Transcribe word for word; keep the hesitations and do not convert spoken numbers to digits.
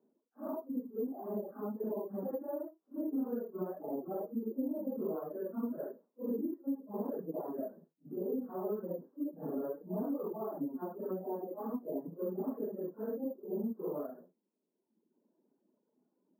Obviously, at a comfortable temperature, switch over smart beds let you individualize your comfort. So you sleep better together. J. Howard and Sleep Number, number one in customer satisfaction for mattresses purchased in store.